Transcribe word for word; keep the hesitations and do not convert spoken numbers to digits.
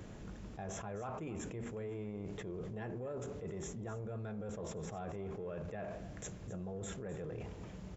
As hierarchies give way to networks, it is younger members of society who adapt the most readily.